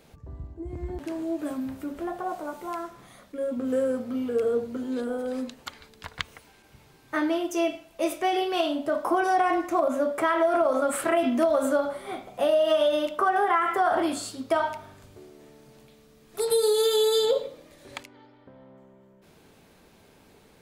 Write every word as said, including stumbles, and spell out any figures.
Blah blah blah blah blah blah blah blah blah. Amici, esperimento colorantoso, caloroso, freddoso e colorato riuscito.